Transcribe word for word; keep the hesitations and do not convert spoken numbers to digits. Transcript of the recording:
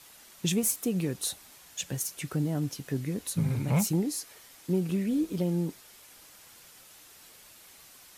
Je vais citer Goethe. Je ne sais pas si tu connais un petit peu Goethe, mm-hmm. Maximus, mais lui, il a une...